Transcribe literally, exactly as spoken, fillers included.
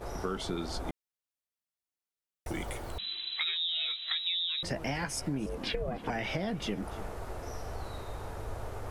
versus week. To ask me if I had Jim.